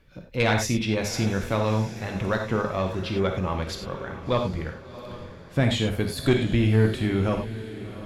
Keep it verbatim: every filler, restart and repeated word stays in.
A I C G S Senior Fellow and Director of the Geoeconomics Program. Welcome, Peter. Thanks, Jeff. It's good to be here to help